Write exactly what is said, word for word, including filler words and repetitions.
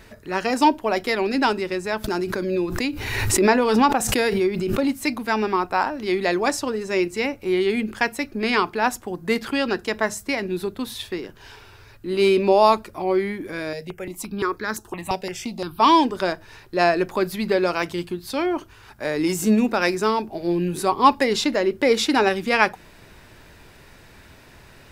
La raison pour laquelle on est dans des réserves, dans des communautés, c'est malheureusement parce qu'il y a eu des politiques gouvernementales, il y a eu la loi sur les Indiens et il y a eu une pratique mise en place pour détruire notre capacité à nous autosuffire. Les Mohawks ont eu euh, des politiques mises en place pour les empêcher de vendre la, le produit de leur agriculture. Euh, les Inuits, par exemple, on nous a empêchés d'aller pêcher dans la rivière à